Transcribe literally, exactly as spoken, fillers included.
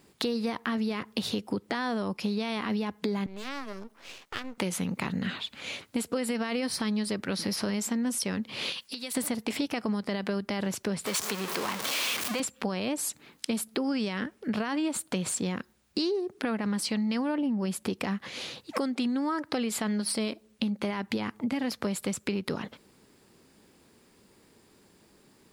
que ella había ejecutado, que ella había planeado antes de encarnar. Después de varios años de proceso de sanación, ella se certifica como terapeuta de respuesta espiritual. Después estudia radiestesia y programación neurolingüística y continúa actualizándose en terapia de respuesta espiritual.